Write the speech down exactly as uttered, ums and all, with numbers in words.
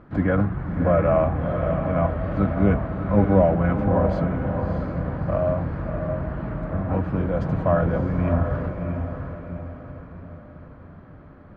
together. But uh, you know, it's a good overall win for us, and uh, hopefully that's the fire that we need.